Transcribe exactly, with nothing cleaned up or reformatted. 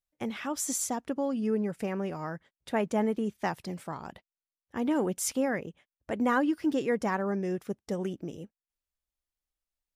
and how susceptible you and your family are to identity theft and fraud. I know, it's scary, but now you can get your data removed with Delete Me.